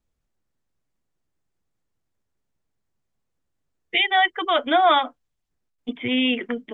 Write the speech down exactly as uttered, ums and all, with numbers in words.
Sí, no, es como, no, sí, justo.